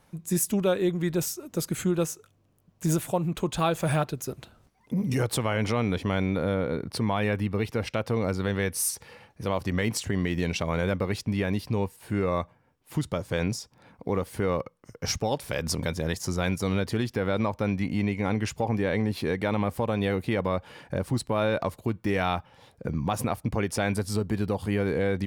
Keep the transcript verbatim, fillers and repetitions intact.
siehst du da irgendwie das, das Gefühl, dass diese Fronten total verhärtet sind? Ja, zuweilen schon. Ich meine, äh, zumal ja die Berichterstattung, also wenn wir jetzt ich sag mal, auf die Mainstream-Medien schauen, ja, dann berichten die ja nicht nur für Fußballfans oder für Sportfans, um ganz ehrlich zu sein, sondern natürlich, da werden auch dann diejenigen angesprochen, die ja eigentlich äh, gerne mal fordern, ja okay, aber äh, Fußball aufgrund der äh, massenhaften Polizeieinsätze soll bitte doch hier äh, die